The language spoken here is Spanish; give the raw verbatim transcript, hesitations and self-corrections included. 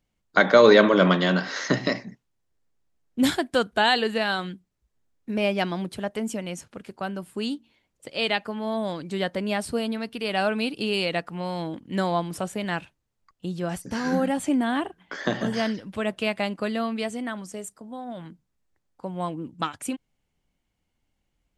Acá odiamos la mañana. No, total, o sea, me llama mucho la atención eso, porque cuando fui era como, yo ya tenía sueño, me quería ir a dormir y era como, no, vamos a cenar. Y yo hasta ahora cenar, o sea, n- por aquí acá en Colombia cenamos es como, como a un máximo.